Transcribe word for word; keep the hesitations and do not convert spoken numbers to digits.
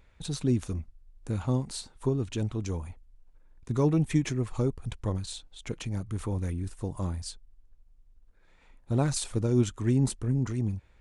Let us leave them, their hearts full of gentle joy, the golden future of hope and promise stretching out before their youthful eyes. Alas for those green spring dreaming,